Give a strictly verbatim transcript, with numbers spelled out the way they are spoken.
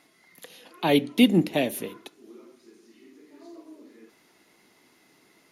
I didn't have it.